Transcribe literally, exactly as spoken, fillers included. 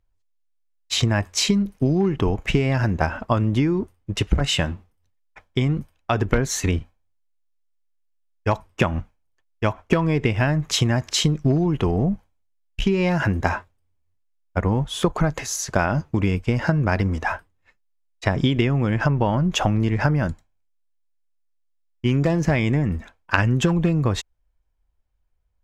지나친 우울도 피해야 한다. undue depression in adversity. 역경, 역경에 대한 지나친 우울도 피해야 한다. 바로 소크라테스가 우리에게 한 말입니다. 자, 이 내용을 한번 정리를 하면 인간 사이는 안정된 것이